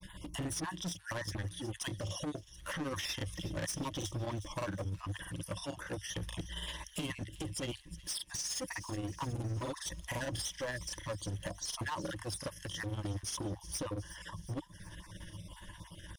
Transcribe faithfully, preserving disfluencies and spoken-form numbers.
And it's not just rising and it's like the whole curve shifting, right? It's not just one part of the curve, it's the whole curve shifting. And it's a specifically on the most abstract parts of the text, so not like the stuff that you're learning in school. So